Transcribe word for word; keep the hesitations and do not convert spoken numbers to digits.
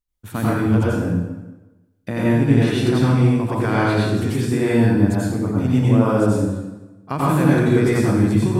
find my husband. And you know, she'd tell me of the guy she was interested in and ask me what my opinion was. And often I would do it based on musical